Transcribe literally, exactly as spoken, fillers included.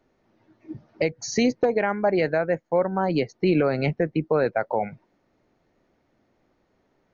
Existe gran variedad de forma y estilo en este tipo de tacón.